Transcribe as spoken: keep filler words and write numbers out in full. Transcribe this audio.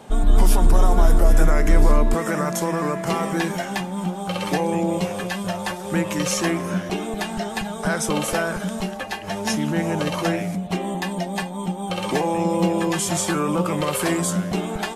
Put some bread on my back, then I gave her a perk and I told her to pop it. Whoa, make it shake. Ass so fat, she making it quick. Whoa, she should've looked at my face.